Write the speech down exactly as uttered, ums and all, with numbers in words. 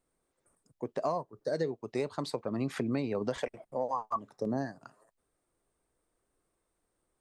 كنت اه كنت ادبي وكنت جايب خمسة وثمانين في المية وداخل حوار عن اجتماع.